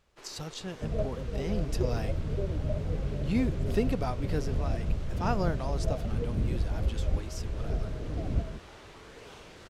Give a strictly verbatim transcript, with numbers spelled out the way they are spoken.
such an important thing to like you think about, because if like if I learned all this stuff and I don't use it, I've just wasted what I learned.